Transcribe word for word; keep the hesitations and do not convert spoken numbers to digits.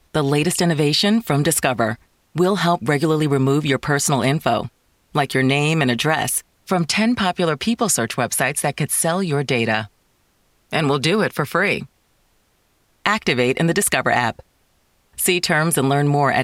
the latest innovation from Discover. We'll help regularly remove your personal info, like your name and address, from ten popular people search websites that could sell your data. And we'll do it for free. Activate in the Discover app. See terms and learn more at